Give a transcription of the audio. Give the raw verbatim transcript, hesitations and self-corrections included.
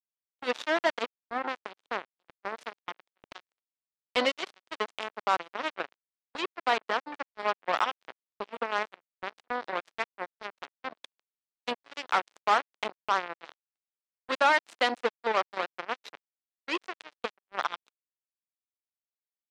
to ensure that they formally show universal competency. In addition to this antibody library, we provide dozens of more and more options for utilizing conventional or spectral cancer chemistry, including our Spark and Fire Maps. With our extensive fluorophore selection, researchers get more options.